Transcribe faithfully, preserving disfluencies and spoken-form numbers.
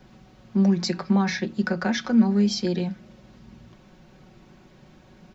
мультик маша и какашка новые серии